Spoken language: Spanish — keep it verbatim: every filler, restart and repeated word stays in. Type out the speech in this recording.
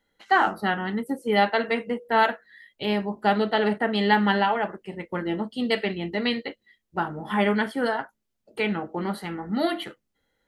está, o sea, no hay necesidad tal vez de estar eh, buscando tal vez también la mala hora, porque recordemos que independientemente vamos a ir a una ciudad que no conocemos mucho.